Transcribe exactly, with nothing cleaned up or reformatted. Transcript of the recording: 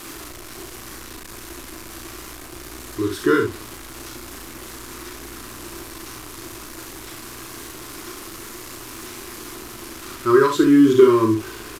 Looks good. Now we also used um,